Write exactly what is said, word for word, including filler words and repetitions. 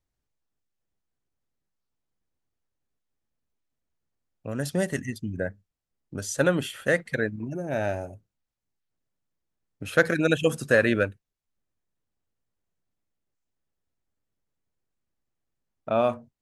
وانا سمعت الاسم ده، بس انا مش فاكر ان انا مش فاكر ان انا شفته تقريبا. اه.